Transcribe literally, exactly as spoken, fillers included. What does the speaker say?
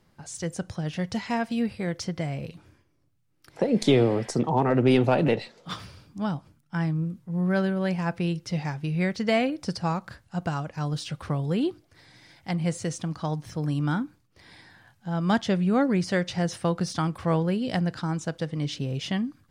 It's a pleasure to have you here today. Thank you. It's an honor to be invited. Well, I'm really, really happy to have you here today to talk about Aleister Crowley and his system called Thelema. Uh, much of your research has focused on Crowley and the concept of initiation.